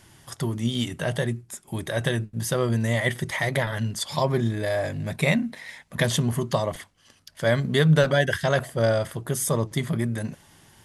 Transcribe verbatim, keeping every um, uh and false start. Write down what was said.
اخته دي اتقتلت، واتقتلت بسبب ان هي عرفت حاجة عن صحاب ال- المكان ما كانش المفروض تعرفها. فاهم؟ بيبدأ بقى يدخلك في في قصة لطيفة جدا.